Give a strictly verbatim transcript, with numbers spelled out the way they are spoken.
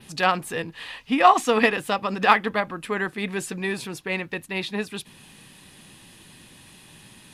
Johnson. He also hit us up on the Doctor Pepper Twitter feed with some news from Spain and Fitz Nation. His response